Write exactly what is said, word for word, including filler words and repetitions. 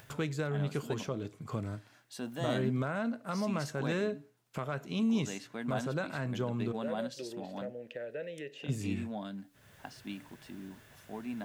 بگذرونی که خوشحالت میکنن برای من. اما مسئله فقط این نیست، مسئله انجام دادن درست تمام کردن یه چیزی.